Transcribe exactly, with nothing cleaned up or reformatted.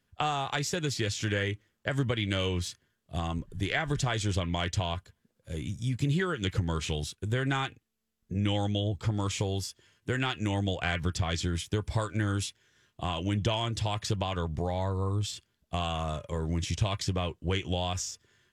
Uh, I said this yesterday. Everybody knows um, the advertisers on My Talk. Uh, you can hear it in the commercials. They're not normal commercials. They're not normal advertisers. They're partners. Uh, when Dawn talks about her bras, uh, or when she talks about weight loss,